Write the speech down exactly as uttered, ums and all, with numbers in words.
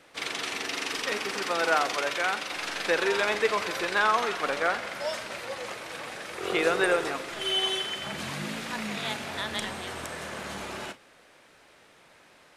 Este es el panorama, por acá, terriblemente congestionado, y por acá, Girón de la Unión.